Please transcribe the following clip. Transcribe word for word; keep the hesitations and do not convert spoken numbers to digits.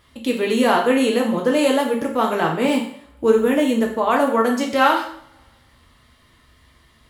இன்னைக்கு வெளியே அகழியில முதலையெல்லாம் விட்டுருப்பாங்களாமே, ஒருவேளை இந்த பாலம் உடைஞ்சிட்டா?